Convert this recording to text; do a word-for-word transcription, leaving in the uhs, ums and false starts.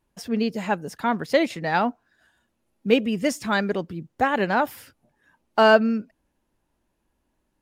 we need to have this conversation now. Maybe this time it'll be bad enough. Um,